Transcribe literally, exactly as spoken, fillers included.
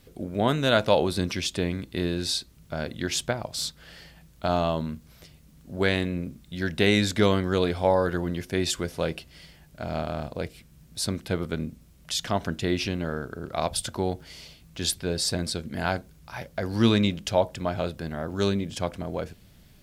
One that I thought was interesting is uh, your spouse. Um, when your day's going really hard, or when you're faced with like uh, like some type of an just confrontation or, or obstacle, just the sense of, man, I, I, I really need to talk to my husband, or I really need to talk to my wife.